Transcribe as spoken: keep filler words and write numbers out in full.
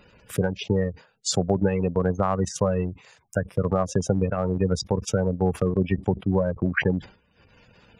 finančně svobodnej nebo nezávislej, tak rovná se, jsem vyhrál někde ve sportce nebo v Eurojackpotu a jako už nem...